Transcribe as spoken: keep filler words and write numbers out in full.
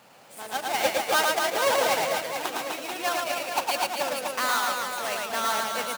Okay, it's like, you know, it goes out, it's like not, it's